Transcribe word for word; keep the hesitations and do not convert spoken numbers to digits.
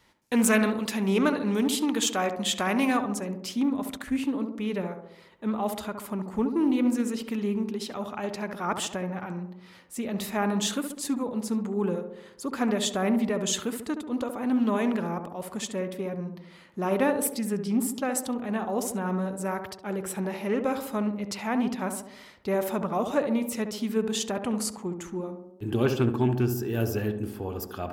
In seinem Unternehmen in München gestalten Steininger und sein Team oft Küchen und Bäder. Im Auftrag von Kunden nehmen sie sich gelegentlich auch alter Grabsteine an. Sie entfernen Schriftzüge und Symbole. So kann der Stein wieder beschriftet und auf einem neuen Grab aufgestellt werden. Leider ist diese Dienstleistung eine Ausnahme, sagt Alexander Hellbach von Eternitas, der Verbraucherinitiative Bestattungskultur. In Deutschland kommt es eher selten vor, dass Grab